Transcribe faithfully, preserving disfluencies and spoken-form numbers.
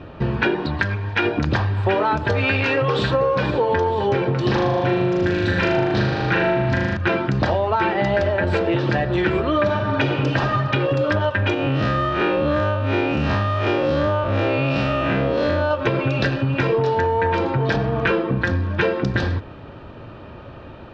For I feel so alone. All I ask is that you love me, love me, love me, love me, oh.